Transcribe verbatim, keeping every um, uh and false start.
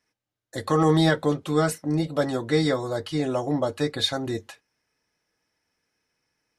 Ekonomia kontuaz nik baino gehiago dakien lagun batek esan dit.